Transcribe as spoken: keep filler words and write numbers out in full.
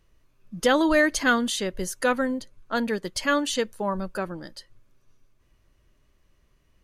Delaware Township is governed under the Township form of government.